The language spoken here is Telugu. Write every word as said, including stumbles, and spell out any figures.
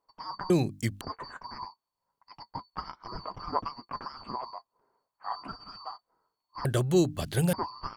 ఇప్పుడు డబ్బు భద్రంగా